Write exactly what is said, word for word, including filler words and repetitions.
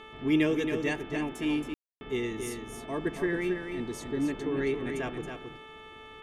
We know that the death penalty is arbitrary and discriminatory in its application.